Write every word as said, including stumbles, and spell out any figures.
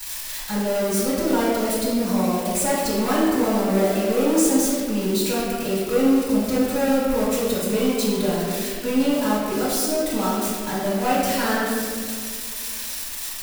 And there was little light left in the hall, except in one corner where a green sunset gleam struck a grim contemporary portrait of Mary Tudor, bringing out the obstinate mouth and the white hand